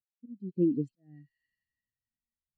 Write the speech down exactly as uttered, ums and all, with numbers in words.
Who do you think was there?